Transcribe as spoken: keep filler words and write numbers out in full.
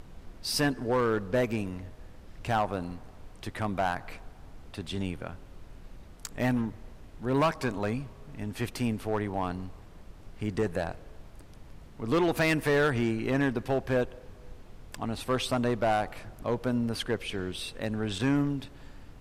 sent word begging Calvin to come back to Geneva. And reluctantly, in fifteen forty-one, he did that. With little fanfare, he entered the pulpit on his first Sunday back, opened the scriptures, and resumed